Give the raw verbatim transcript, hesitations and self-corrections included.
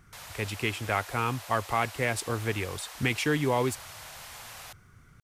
education dot com, our podcasts, or videos. Make sure you always